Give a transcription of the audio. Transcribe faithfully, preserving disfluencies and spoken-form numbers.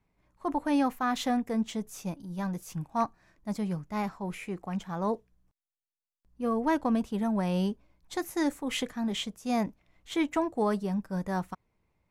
会不会又发生跟之前一样的情况，那就有待后续观察咯。有外国媒体认为，这次富士康的事件是中国严格的防